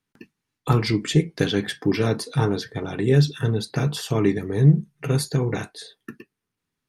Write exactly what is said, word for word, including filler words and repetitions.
Els objectes exposats a les galeries han estat sòlidament restaurats.